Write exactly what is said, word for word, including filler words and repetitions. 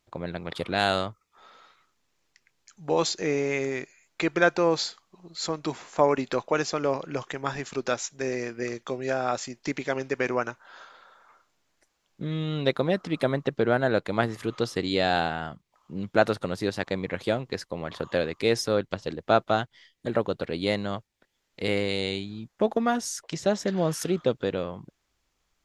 comerla en cualquier lado. Vos, eh, ¿qué platos son tus favoritos? ¿Cuáles son los, los que más disfrutas de, de comida así típicamente peruana? Mm, de comida típicamente peruana, lo que más disfruto sería mm, platos conocidos acá en mi región, que es como el soltero de queso, el pastel de papa, el rocoto relleno, eh, y poco más, quizás el monstruito, pero